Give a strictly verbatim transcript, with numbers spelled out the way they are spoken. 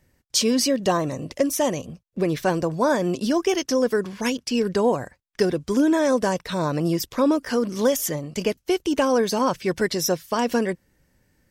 Choose your diamond and setting. When you find the one, you'll get it delivered right to your door. Go to Blue Nile dot com and use promo code LISTEN to get fifty dollars off your purchase of five hundred dollars.